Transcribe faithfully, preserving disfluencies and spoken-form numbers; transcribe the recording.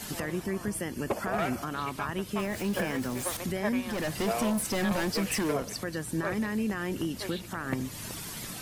thirty-three percent with Prime on all body care and candles. Then get a fifteen stem bunch of tulips for just nine ninety-nine each with Prime.